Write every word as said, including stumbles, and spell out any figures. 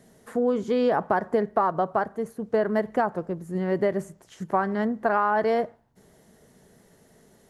Fuji, a parte il pub, a parte il supermercato che bisogna vedere se ci fanno entrare.